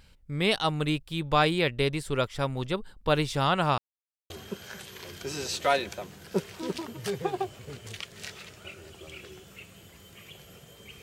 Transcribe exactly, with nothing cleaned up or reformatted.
में अमरीकी ब्हाई अड्डे दी सुरक्षा मूजब परेशान हा।